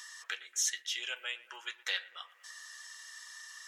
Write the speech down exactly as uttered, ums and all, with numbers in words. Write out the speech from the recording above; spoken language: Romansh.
per ins segiramein buca vetemma.